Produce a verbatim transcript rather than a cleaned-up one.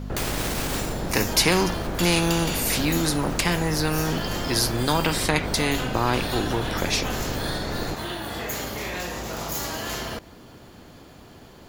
The tilting fuse mechanism is not affected by overpressure.